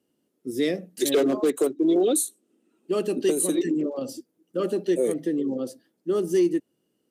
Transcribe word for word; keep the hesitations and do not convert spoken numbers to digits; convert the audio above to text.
زين لو نعطيه كونتينيوس، لو تعطيه كونتينيوس لو تعطيه كونتينيوس لو تزيد